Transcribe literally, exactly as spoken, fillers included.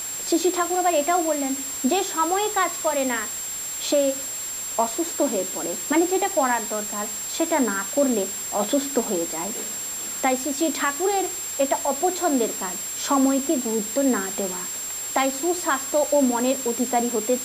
শ্রী শ্রী ঠাকুর আবার এটাও বললেন যে সময়ে কাজ করে না সে অসুস্থ হয়ে পড়ে, মানে যেটা করার দরকার সেটা না করলে অসুস্থ হয়ে যায়। তাই শ্রী শ্রী ঠাকুরের এটা অপছন্দের কাজ, সময়কে গুরুত্ব না দেওয়া। তাই সুস্বাস্থ্য ও মনের অধিকারী হতে